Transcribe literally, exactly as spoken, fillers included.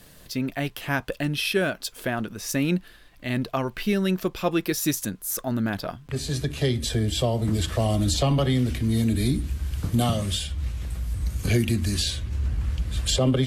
A cap and shirt found at the scene and are appealing for public assistance on the matter. This is the key to solving this crime, and somebody in the community knows who did this. Somebody